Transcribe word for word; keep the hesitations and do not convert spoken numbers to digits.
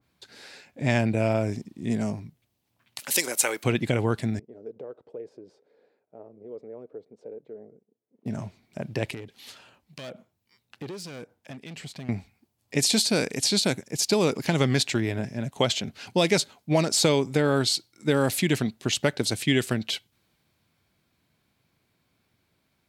And, uh, you know, I think that's how he put it. You got to work in the, you know, the dark places. Um, he wasn't the only person that said it during, you know, that decade. But it is a an interesting. It's just a. It's just a. It's still a kind of a mystery and a, and a question. Well, I guess one. So there are there are a few different perspectives, a few different